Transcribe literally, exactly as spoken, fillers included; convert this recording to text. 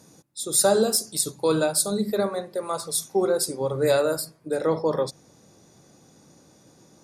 Sus alas y su cola son ligeramente más oscuras y bordeadas de rojo rosado.